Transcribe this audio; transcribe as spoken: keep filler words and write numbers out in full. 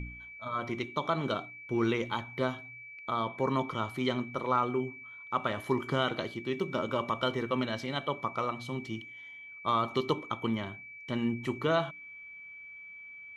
uh, di TikTok kan nggak boleh ada uh, pornografi yang terlalu apa ya vulgar kayak gitu. Itu nggak nggak bakal direkomendasiin atau bakal langsung ditutup akunnya. Dan juga